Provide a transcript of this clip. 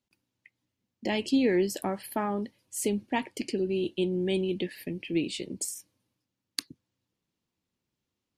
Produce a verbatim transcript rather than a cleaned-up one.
Dikeras are found sympatrically in many different regions.